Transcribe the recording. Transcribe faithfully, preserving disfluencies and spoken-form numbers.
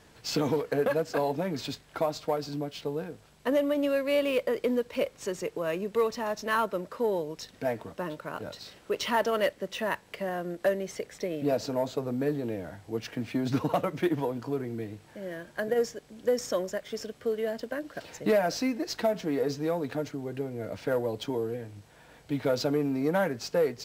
So uh, that's the whole thing. It's just cost twice as much to live. And then when you were really uh, in the pits, as it were, you brought out an album called Bankrupt, Bankrupt yes. which had on it the track um, Only sixteen. Yes, and also The Millionaire, which confused a lot of people, including me. Yeah, and those, those songs actually sort of pulled you out of bankruptcy. Yeah, see, this country is the only country we're doing a, a farewell tour in. Because, I mean, in the United States,